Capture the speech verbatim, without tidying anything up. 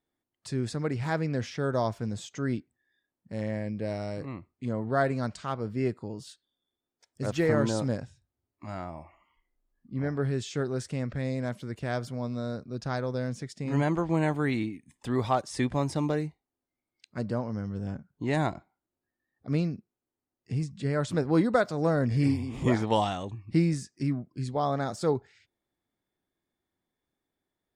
to somebody having their shirt off in the street and, uh, mm. you know, riding on top of vehicles. It's J R. Smith. Wow. You remember his shirtless campaign after the Cavs won the, the title there in sixteen? Remember whenever he threw hot soup on somebody? I don't remember that. Yeah. I mean, he's J R. Smith. Well, you're about to learn. He He's wow. wild. He's he he's wilding out. So